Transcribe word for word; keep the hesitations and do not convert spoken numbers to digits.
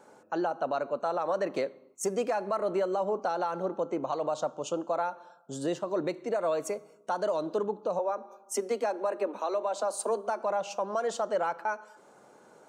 আল্লাহ তাবারক ওয়া তাআলা আমাদেরকে সিদ্দিক আকবর রাদিয়াল্লাহু তাআলা আনহুর প্রতি ভালোবাসা পোষণ করা, যে সকল ব্যক্তিরা রয়েছে তাদের অন্তর্ভুক্ত হওয়া, সিদ্দিক আকবরকে ভালোবাসা, শ্রদ্ধা করা, সম্মানের সাথে রাখা,